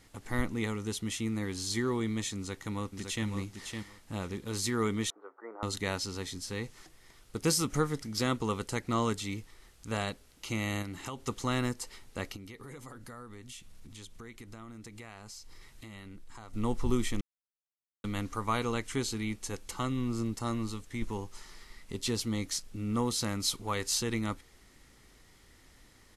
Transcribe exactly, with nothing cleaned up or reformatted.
Apparently, out of this machine, there is zero emissions that come out the chimney. The chim uh, the, uh, zero emissions of greenhouse gases, I should say. But this is a perfect example of a technology that can help the planet, that can get rid of our garbage, just break it down into gas, and have no pollution, and provide electricity to tons and tons of people. It just makes no sense why it's sitting up